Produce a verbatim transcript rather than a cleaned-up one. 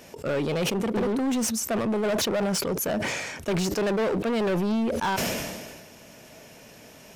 uh, jiných interpretů, mm-hmm. že jsem se tam objevila třeba na sloce, takže to nebylo úplně nový a